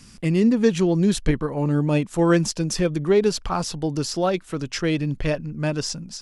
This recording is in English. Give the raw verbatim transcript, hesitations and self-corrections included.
An individual newspaper owner might, for instance, have the greatest possible dislike for the trade in patent medicines.